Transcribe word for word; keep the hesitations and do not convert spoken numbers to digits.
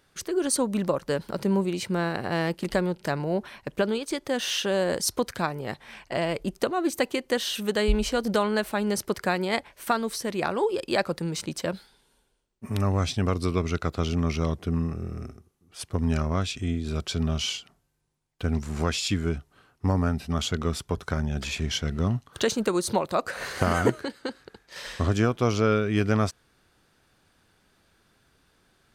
Oprócz tego, że są billboardy, o tym mówiliśmy kilka minut temu, planujecie też spotkanie i to ma być takie też, wydaje mi się, oddolne, fajne spotkanie fanów serialu. Jak o tym myślicie? No właśnie, bardzo dobrze, Katarzyno, że o tym wspomniałaś i zaczynasz ten właściwy moment naszego spotkania dzisiejszego. Wcześniej to był small talk. Tak. Chodzi o to, że jedenastego